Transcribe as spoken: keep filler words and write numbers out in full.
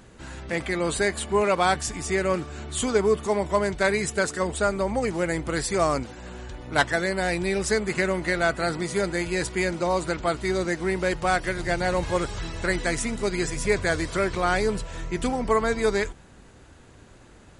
en que los ex quarterbacks hicieron su debut como comentaristas, causando muy buena impresión. La cadena y Nielsen dijeron que la transmisión de E S P N dos del partido de Green Bay Packers ganaron por treinta y cinco a diecisiete a Detroit Lions y tuvo un promedio de